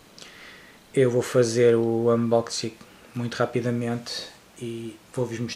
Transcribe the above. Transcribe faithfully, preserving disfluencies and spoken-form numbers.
Eu vou fazer o unboxing muito rapidamente e vou-vos mostrar.